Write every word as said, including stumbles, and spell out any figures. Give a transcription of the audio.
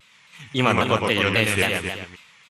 今残っている伝説。